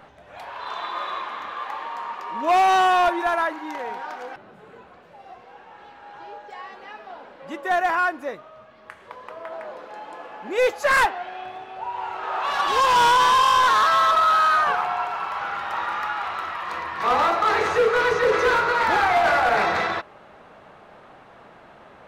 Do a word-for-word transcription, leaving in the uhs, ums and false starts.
Wow, birarangiye. Gitere hanze. Nice!